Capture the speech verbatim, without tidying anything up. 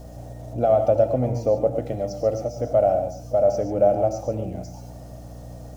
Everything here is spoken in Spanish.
La batalla comenzó por pequeñas fuerzas separadas para asegurar las colinas.